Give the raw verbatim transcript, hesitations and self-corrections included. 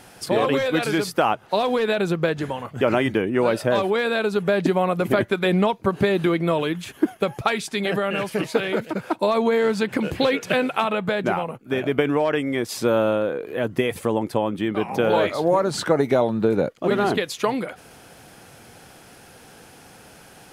Scotty, which is a start. I wear that as a badge of honour. Yeah, no, you do. You always have. I wear that as a badge of honour. The fact that they're not prepared to acknowledge the pasting everyone else received, I wear as a complete and utter badge no, of honour. They, they've been riding us, uh, our death for a long time, Jim. But oh, uh, why, why does Scotty Gallen do that? We just know. get stronger.